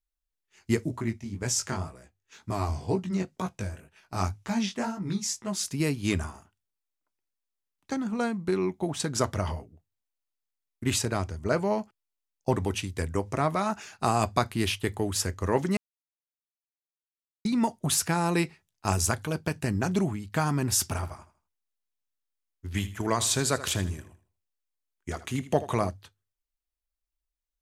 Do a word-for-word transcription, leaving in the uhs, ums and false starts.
Je ukrytý ve skále, má hodně pater a každá místnost je jiná. Tenhle byl kousek za Prahou. Když se dáte vlevo, odbočíte doprava a pak ještě kousek rovně, přímo u skály a zaklepete na druhý kámen zprava. Vítula se zakřenil. Jaký poklad?